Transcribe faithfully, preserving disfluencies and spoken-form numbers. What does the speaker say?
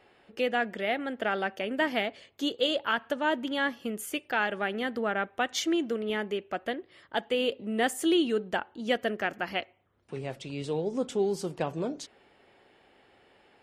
ਦਾ ਗ੍ਰਹਿ ਮੰਤਰਾਲਾ ਕਹਿੰਦਾ ਹੈ ਕਿ ਇਹ ਅੱਤਵਾਦ ਦੀਆਂ ਹਿੰਸਕ ਕਾਰਵਾਈਆਂ ਦੁਆਰਾ ਪੱਛਮੀ ਦੁਨੀਆ ਦੇ ਪਤਨ ਅਤੇ ਨਸਲੀ ਯੁੱਧ ਦਾ ਯਤਨ ਕਰਦਾ ਹੈ। We have to use all the tools of government